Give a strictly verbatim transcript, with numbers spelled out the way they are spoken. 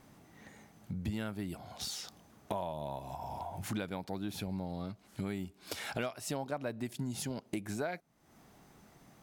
Bienveillance. Oh, vous l'avez entendu sûrement, hein ? Oui. Alors, si on regarde la définition exacte,